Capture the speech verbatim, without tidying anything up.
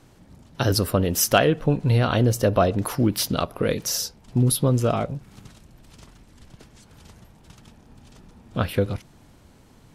Also von den Style-Punkten her eines der beiden coolsten Upgrades, muss man sagen. Ach, ich höre gerade